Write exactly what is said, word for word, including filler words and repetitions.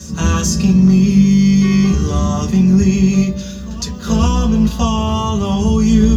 asking me lovingly to come and follow you.